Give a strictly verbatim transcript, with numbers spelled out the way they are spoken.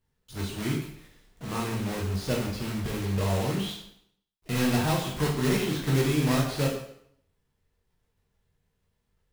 this week, amounting to more than seventeen billion dollars. And the House Appropriations Committee marks up